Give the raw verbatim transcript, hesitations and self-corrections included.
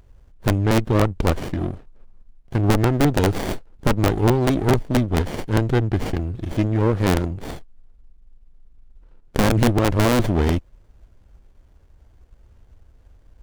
and may God bless you. And remember this, that my only earthly wish and ambition is in your hands. Then he went on his way,